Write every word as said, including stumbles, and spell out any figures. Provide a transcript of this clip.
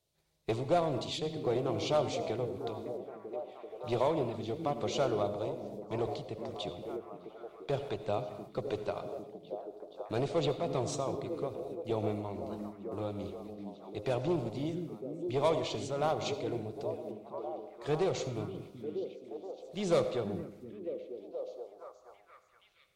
E vi garantisce che qua non sa usci che lo butto. Birogna ne vedo pas poscialo abre, me lo chite puzione. Perpetà, copetà. Ma ne foggia pas tant ça, che co, io me manda, lo ami. E per bien vous dire, birogna chez zola usci che lo moto. Crede o sciuno. Diso, Pierrot.